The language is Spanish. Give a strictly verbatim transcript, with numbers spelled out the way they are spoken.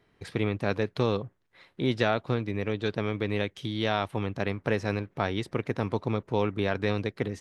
experimentar de todo. Y ya con el dinero yo también venir aquí a fomentar empresa en el país, porque tampoco me puedo olvidar de dónde crecí.